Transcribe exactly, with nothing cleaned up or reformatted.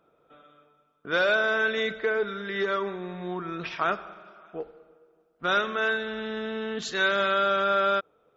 ذلك اليوم الحق فمن شاء